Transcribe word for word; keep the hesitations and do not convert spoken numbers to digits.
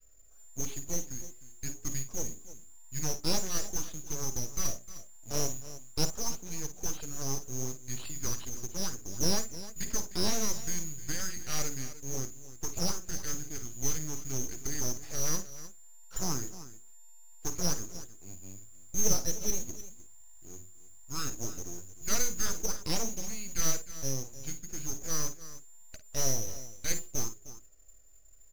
what she focused is to be clean. You know, I've had questions to her about that. Um, I personally have questioned her on if she's actually a photographer. Why? Because I have been very adamant on photography educators letting us know if they are past, current photographers. Mm-hmm. You are an idiot. Very important. That is very important. I don't believe that uh, just because you're a past uh, expert